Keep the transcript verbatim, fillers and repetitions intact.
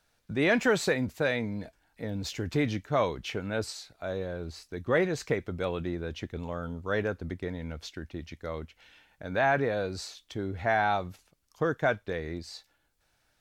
The interesting thing in Strategic Coach, and this is the greatest capability that you can learn right at the beginning of Strategic Coach, and that is to have clear-cut days